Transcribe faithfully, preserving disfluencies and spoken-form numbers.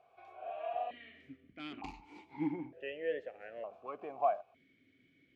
学音乐的小孩哦，不会变坏。